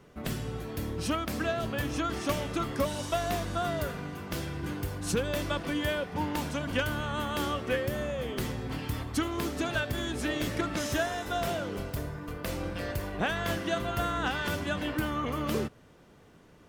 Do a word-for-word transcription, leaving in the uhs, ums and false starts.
Je pleure mais je chante quand même, c'est ma prière pour te garder. Toute la musique que j'aime, elle vient de là, elle vient du blues.